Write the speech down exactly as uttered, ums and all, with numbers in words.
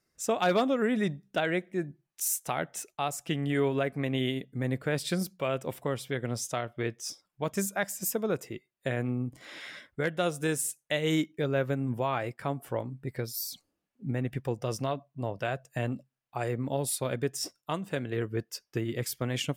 So I want to really directly start asking you like many, many questions, but of course we're going to start with what is accessibility and where does this A eleven Y come from? Because many people does not know that. And I'm also a bit unfamiliar with the explanation of